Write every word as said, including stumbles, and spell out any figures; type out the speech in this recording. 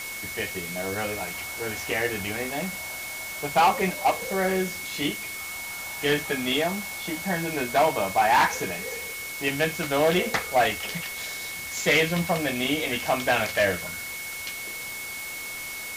two fifty, and they're really like really scared to do anything. The Falcon up throws Sheik, goes to Neum, Sheik turns into Zelda by accident. The invincibility, like, saves him from the knee, and he comes down and fairs him.